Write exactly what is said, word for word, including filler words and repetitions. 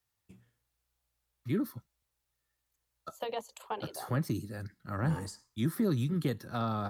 Beautiful. So I guess a twenty. A then. twenty then. All right. Nice. You feel you can get uh,